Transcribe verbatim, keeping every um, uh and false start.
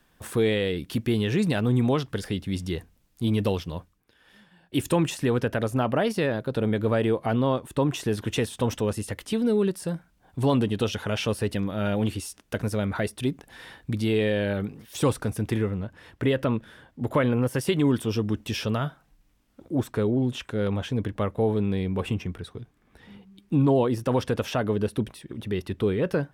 в кипении жизни, оно не может происходить везде и не должно. И в том числе вот это разнообразие, о котором я говорю, оно в том числе заключается в том, что у вас есть активные улицы. В Лондоне тоже хорошо с этим. У них есть так называемый High Street, где все сконцентрировано. При этом буквально на соседней улице уже будет тишина, узкая улочка, машины припаркованы, вообще ничего не происходит. Но из-за того, что это в шаговой доступности, у тебя есть и то, и это,